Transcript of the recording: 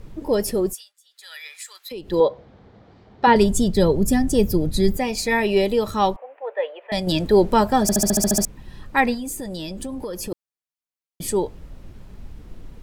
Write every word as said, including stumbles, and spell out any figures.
中国囚禁记者人数最多。巴黎记者无疆界组织在十二月六号公布的一份年度报告，二零一四年中国囚禁人数